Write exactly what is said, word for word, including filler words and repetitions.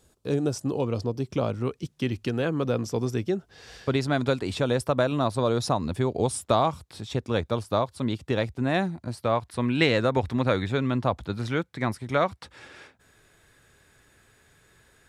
nesten overraskende at de klarer å ikke rykke ned med den statistikken. For de som eventuelt ikke har lest tabellen, så var det jo Sandefjord og Start, Kjetil Rekdal Start, som gikk direkte ned. Start som leder borte mot Haugesund, men tappte til slutt, ganske klart.